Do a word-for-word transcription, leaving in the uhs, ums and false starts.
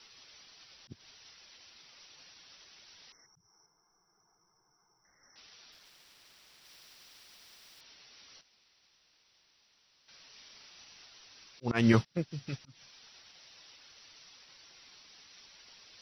Un año.